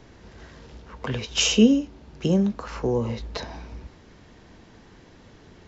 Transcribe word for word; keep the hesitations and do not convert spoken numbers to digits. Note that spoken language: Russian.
включи пинк флойд